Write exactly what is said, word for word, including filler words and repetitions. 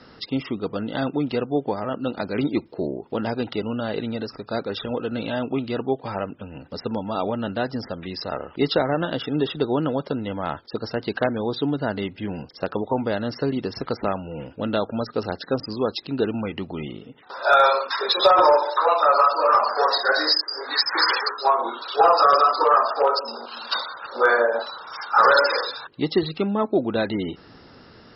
cikin shugabannin 'ya'yan kungiyar Boko Haram din a garin Ikko, wanda hakan ke nuna irin yadda suka kawo ƙarshen waɗannan 'ya'yan kungiyar Boko Haram din musamman ma a wannan dajin Sambisar. Ya ce a ranar ashirin da shida ga wannan watan ne ma suka sake kame wasu mutane biyu sakamakon bayanan sirri da suka samu wanda kuma suka saci kansu zuwa cikin garin Maiduguri. Ya ce cikin mako guda dai